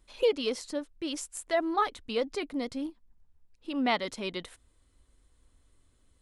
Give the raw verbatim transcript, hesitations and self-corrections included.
hideous of beasts, there might be a dignity. He meditated.